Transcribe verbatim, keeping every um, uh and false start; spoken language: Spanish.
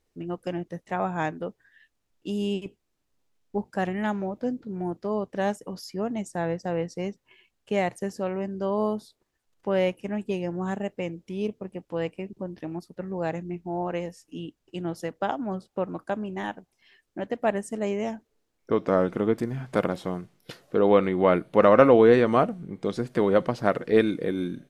domingo que no estés trabajando y buscar en la moto, en tu moto, otras opciones, ¿sabes? A veces quedarse solo en dos puede que nos lleguemos a arrepentir porque puede que encontremos otros lugares mejores y, y no sepamos por no caminar. ¿No te parece la idea? Total, creo que tienes hasta razón. Pero bueno, igual, por ahora lo voy a llamar, entonces te voy a pasar el, el,